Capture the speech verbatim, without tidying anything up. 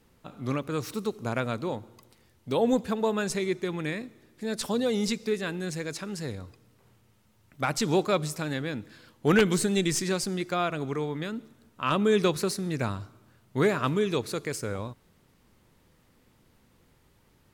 눈앞에서 후두둑 날아가도 너무 평범한 새이기 때문에 그냥 전혀 인식되지 않는 새가 참새예요. 마치 무엇과 비슷하냐면 오늘 무슨 일 있으셨습니까? 라고 물어보면 아무 일도 없었습니다. 왜 아무 일도 없었겠어요?